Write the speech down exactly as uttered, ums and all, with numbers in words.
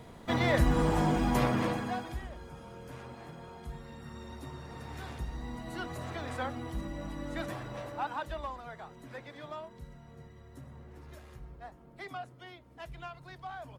He must be economically viable.